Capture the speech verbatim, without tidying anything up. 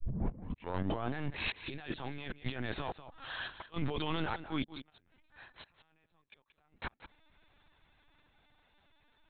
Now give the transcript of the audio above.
정부와는 이날 정례비견에서 그런 보도는 않고 있지만